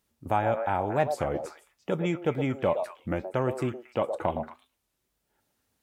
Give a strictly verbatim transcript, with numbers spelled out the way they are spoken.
via our website w w w dot mauthority dot com.